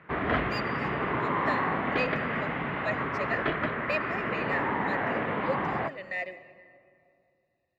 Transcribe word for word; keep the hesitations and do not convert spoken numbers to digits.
దీనికి గుప్త నేతృత్వం వహించగా డెబ్బై వేల మంది ఉద్యోగులున్నారు.